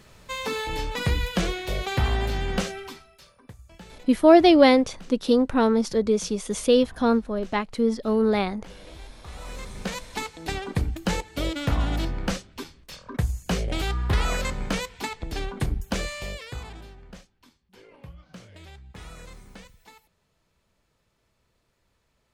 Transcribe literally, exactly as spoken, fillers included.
Before they went, the king promised Odysseus a safe convoy back to his own land.